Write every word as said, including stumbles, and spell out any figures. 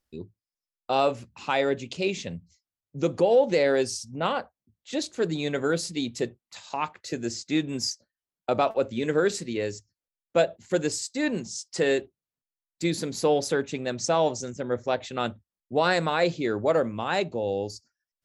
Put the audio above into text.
of higher education. The goal there is not just for the university to talk to the students about what the university is, but for the students to do some soul searching themselves and some reflection on, why am I here? What are my goals?